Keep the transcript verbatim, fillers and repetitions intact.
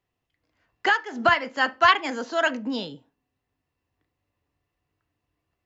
как избавиться от парня за сорок дней